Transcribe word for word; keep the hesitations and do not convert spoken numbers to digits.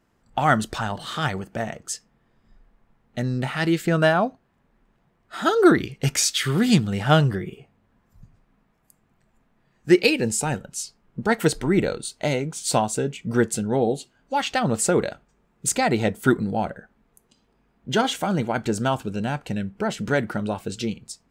arms piled high with bags. And how do you feel now? Hungry, extremely hungry. They ate in silence. Breakfast burritos, eggs, sausage, grits, and rolls, washed down with soda. Scatty had fruit and water. Josh finally wiped his mouth with a napkin and brushed breadcrumbs off his jeans.